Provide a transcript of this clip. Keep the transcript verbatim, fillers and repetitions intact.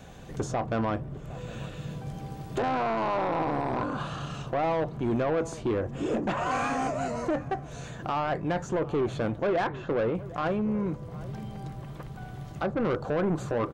To stop M I. Ah, well, you know it's here. Alright, next location. Wait, actually, I'm... I've been recording for